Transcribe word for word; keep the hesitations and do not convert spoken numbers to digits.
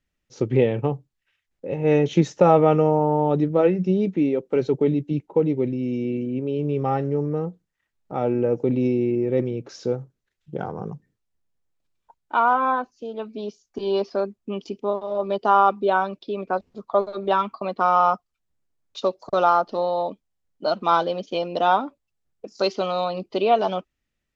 pezzo pieno. E ci stavano di vari tipi, ho preso quelli piccoli, quelli i mini Magnum, al, quelli remix, si chiamano. Ah, sì, li ho visti, sono tipo metà bianchi, metà cioccolato bianco, metà cioccolato normale, mi sembra. E poi sono in teoria alla noccia